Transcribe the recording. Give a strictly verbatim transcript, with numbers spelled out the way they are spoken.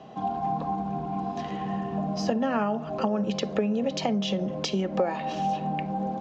So now I want you to bring your attention to your breath.